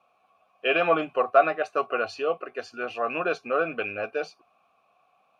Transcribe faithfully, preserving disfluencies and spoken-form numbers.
Era molt important aquesta operació perquè si les ranures no eren ben netes...